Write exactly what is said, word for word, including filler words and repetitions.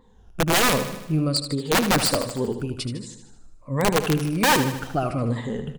But now you must behave yourselves, little beeches, or I will give you a clout on the head.